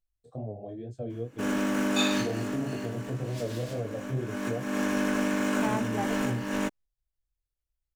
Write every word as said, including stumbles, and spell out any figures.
como muy bien sabido que lo último que tienes que hacer en la vida es revelar tu dirección. Ah, claro.